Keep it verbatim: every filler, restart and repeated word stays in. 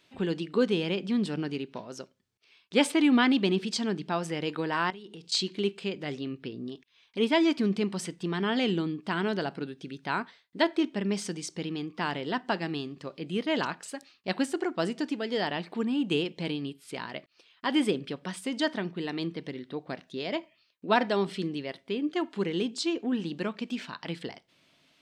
quello di godere di un giorno di riposo. Gli esseri umani beneficiano di pause regolari e cicliche dagli impegni. Ritagliati un tempo settimanale lontano dalla produttività, datti il permesso di sperimentare l'appagamento ed il relax e a questo proposito ti voglio dare alcune idee per iniziare. Ad esempio, passeggia tranquillamente per il tuo quartiere, guarda un film divertente oppure leggi un libro che ti fa riflettere.